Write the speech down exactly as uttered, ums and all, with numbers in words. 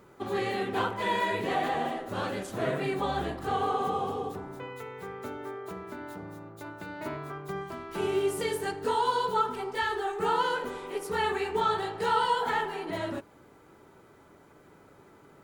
We're not there yet, but it's where we want to go. Peace is the goal, walking down the road. It's where we want to go, and we never